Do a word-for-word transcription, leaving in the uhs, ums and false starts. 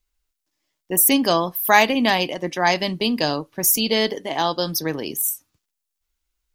The single "Friday Night at the Drive-In Bingo" preceded the album's release.